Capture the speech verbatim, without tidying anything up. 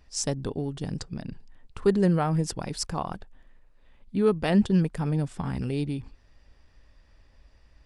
said the old gentleman, twiddling round his wife's card. "You are bent on becoming a fine lady."